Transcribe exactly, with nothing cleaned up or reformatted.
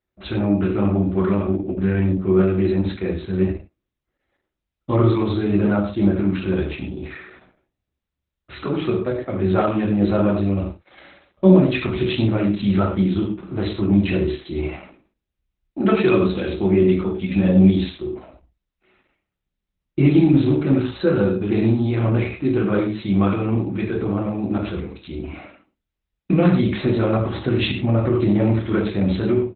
třenou betonovou podlahu obdélníkové vězeňské cely o rozloze jedenáct metrů čtverečních. Zkousl tak, aby záměrně zavadil o maličko přečnívající zlatý zub ve spodní čelisti. Došel do své zpovědi k obtížnému místu. Jediným zvukem v cele byly nyní jeho nechty drvající Madonu vytetovanou na předloktí. Mladík seděl na posteli šikmo naproti němu v tureckém sedu